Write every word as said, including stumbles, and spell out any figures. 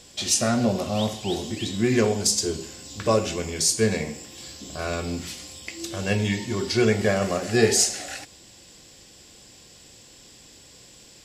You stand on the half board because you really don't want this to budge when you're spinning, um, and then you, you're drilling down like this.